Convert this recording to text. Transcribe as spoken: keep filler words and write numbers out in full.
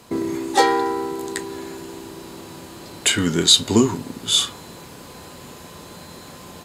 to this blues.